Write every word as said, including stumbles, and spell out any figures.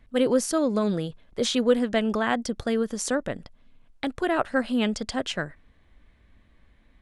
but it was so lonely that she would have been glad to play with a serpent, and put out her hand to touch her.